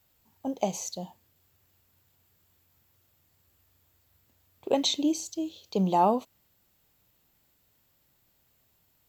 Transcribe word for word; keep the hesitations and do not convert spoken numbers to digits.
und Äste. Du entschließt dich dem Lauf